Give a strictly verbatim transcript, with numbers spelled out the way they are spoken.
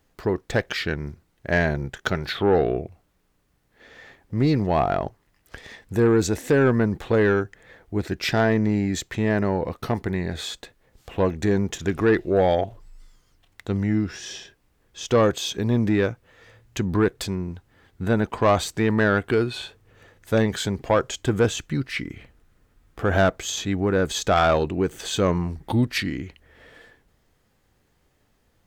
protection, and control. Meanwhile, there is a theremin player with a Chinese piano accompanist plugged into the Great Wall. The muse starts in India to Britain, then across the Americas, thanks in part to Vespucci. Perhaps he would have styled with some Gucci.